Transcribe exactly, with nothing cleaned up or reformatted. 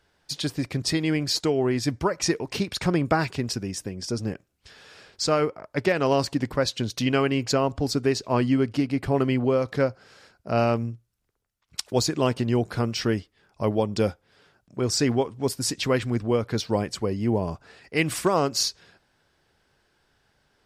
It's just the continuing stories. And Brexit keeps coming back into these things, doesn't it? So, again, I'll ask you the questions. Do you know any examples of this? Are you a gig economy worker? Um, what's it like in your country? I wonder. We'll see. What, what's the situation with workers' rights where you are? In France,